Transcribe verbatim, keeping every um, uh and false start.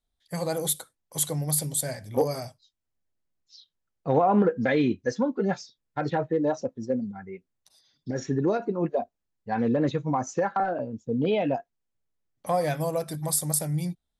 ياخد عليه اوسكار. اوسكار ممثل مساعد اللي هو. هو هو امر بعيد بس ممكن يحصل، محدش عارف ايه اللي هيحصل في الزمن بعدين. بس دلوقتي نقول لا، يعني اللي انا شايفه مع الساحه الفنيه لا. اه يعني هو دلوقتي في مصر مثلا مين